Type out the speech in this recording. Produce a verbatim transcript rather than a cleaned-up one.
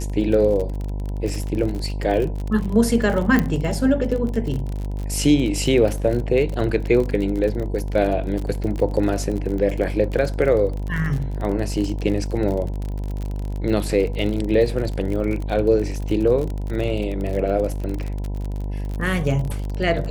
estilo, ese estilo musical. Más música romántica, eso es lo que te gusta a ti. Sí, sí, bastante, aunque te digo que en inglés me cuesta, me cuesta un poco más entender las letras, pero ah. aún así si tienes como, no sé, en inglés o en español algo de ese estilo, me, me agrada bastante. Ah, ya, claro.